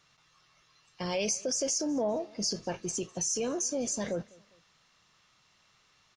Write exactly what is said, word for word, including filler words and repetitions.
A esto se sumó que su participación se desarrolló